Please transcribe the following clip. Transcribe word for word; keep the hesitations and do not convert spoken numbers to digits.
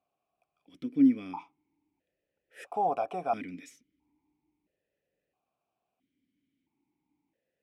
男には不幸だけがあるんです。